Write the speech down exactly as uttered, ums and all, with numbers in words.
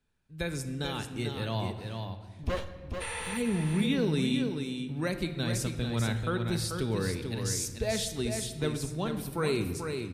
That is not that is it not at all. It at all. But, but I really, really recognize something when I heard, when this, I heard story, this story, and especially, and especially there was one there was phrase, one phrase